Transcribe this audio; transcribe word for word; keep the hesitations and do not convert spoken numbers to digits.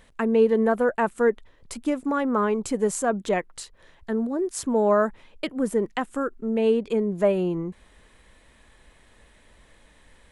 I made another effort to give my mind to the subject, and once more it was an effort made in vain.